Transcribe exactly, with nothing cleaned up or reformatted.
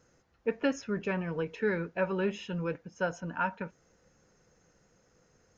If this were generally true, evolution would possess an active